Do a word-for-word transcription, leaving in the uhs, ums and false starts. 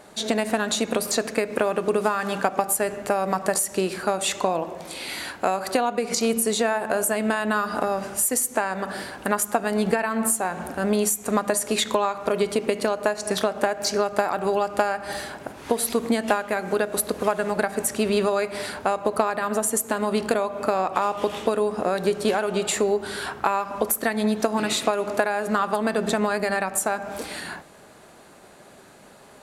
Ještě finanční prostředky pro dobudování kapacit mateřských škol. Chtěla bych říct, že zejména systém nastavení garance míst v mateřských školách pro děti pětileté, čtyřleté, tříleté a dvouleté postupně tak, jak bude postupovat demografický vývoj, pokládám za systémový krok a podporu dětí a rodičů a odstranění toho nešvaru, které zná velmi dobře moje generace.